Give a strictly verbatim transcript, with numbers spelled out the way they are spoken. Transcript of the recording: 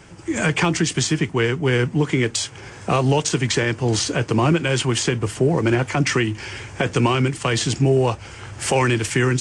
uh, country-specific. We're, we're looking at uh, lots of examples at the moment. And as we've said before, I mean, our country at the moment faces more foreign interference